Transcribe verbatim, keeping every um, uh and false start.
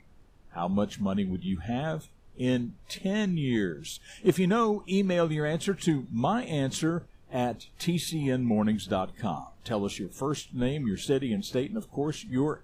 How much money would you have in ten years? If you know, email your answer to myanswer at t c n mornings dot com. Tell us your first name, your city and state, and, of course, your